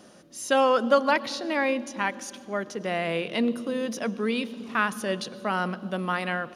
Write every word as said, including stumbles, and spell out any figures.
So the lectionary text for today includes a brief passage from the Minor